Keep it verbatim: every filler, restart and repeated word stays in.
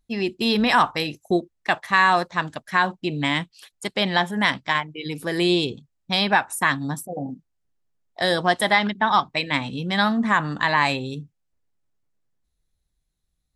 ชีวิตดีไม่ออกไปคุกกับข้าวทำกับข้าวกินนะจะเป็นลักษณะการ Delivery ให้แบบสั่งมาส่งเออเพราะจะได้ไม่ต้องออกไปไหนไม่ต้องทำอะไร